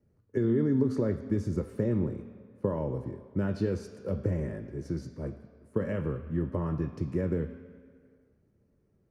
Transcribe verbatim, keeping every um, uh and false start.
It really looks like this is a family for all of you, not just a band. This is like forever. You're bonded together.